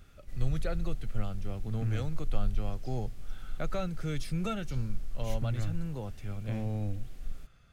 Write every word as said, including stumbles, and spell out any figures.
너무 짠 것도 별로 안 좋아하고 너무 음. 매운 것도 안 좋아하고 약간 그 중간을 좀 어, 중간. 많이 찾는 것 같아요. 네. 오.